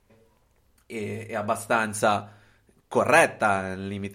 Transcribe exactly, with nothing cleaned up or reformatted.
è, è abbastanza corretta al limite